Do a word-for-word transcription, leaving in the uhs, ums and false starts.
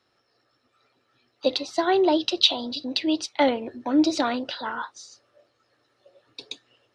The design later changed into its own one design class.